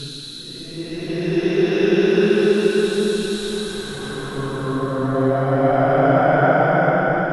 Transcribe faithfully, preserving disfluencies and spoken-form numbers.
is